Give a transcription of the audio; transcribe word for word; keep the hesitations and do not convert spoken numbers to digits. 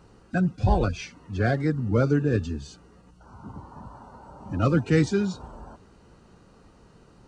and polish jagged, weathered edges. In other cases,